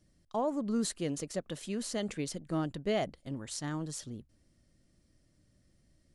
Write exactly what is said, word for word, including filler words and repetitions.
All the Blueskins except a few sentries had gone to bed and were sound asleep.